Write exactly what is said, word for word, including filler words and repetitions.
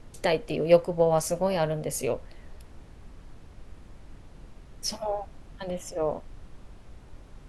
きたいっていう欲望はすごいあるんですよ。そうなんですよ。